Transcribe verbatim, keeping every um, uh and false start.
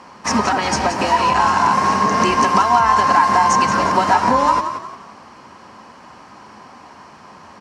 bukan hanya sebagai uh, di terbawah atau teratas gitu. Buat aku